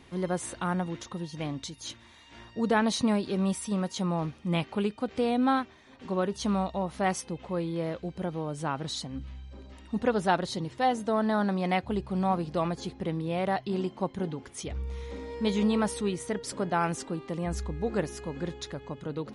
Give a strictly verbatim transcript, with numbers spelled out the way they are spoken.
Pozdravlja vas Ana Vučković-Venčić. U današnjoj emisiji imat ćemo nekoliko tema. Govorit ćemo o festu koji je upravo završen. Upravo završeni fest doneo nam je nekoliko novih domaćih premijera ili koprodukcija. Među njima su i srpsko, dansko, italijansko, bugarsko, grčka koprodukcija